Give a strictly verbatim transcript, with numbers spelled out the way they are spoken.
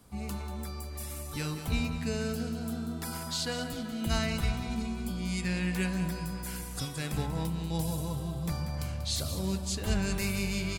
有一个深爱你的人，总在默默守着你。